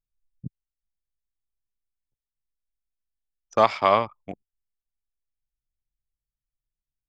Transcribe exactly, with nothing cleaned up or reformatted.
صح اه.